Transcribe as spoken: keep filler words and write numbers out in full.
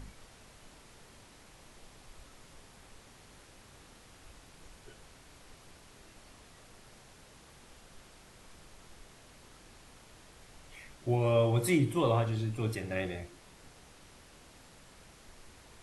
我我自己做的话，就是做简单一点。